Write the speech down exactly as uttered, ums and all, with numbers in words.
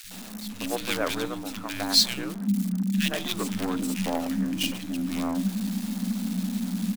Hopefully that rhythm will come back soon. And I do look forward to the fall here as well.